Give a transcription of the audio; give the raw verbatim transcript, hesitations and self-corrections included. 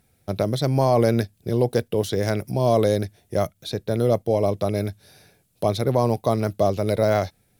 tämmöisen maalin niin lukittua siihen maaliin ja sitten yläpuolelta niin panssarivaunun kannen päältä ne räjä,